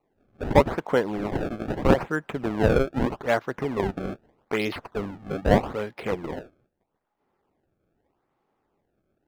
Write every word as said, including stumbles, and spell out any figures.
Subsequently, he was transferred to the Royal East African Navy, based in Mombasa, Kenya.